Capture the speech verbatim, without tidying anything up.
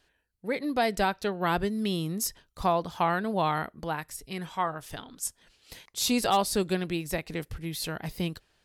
written by Doctor Robin Means, called Horror Noir: Blacks in Horror Films. She's also going to be executive producer, I think,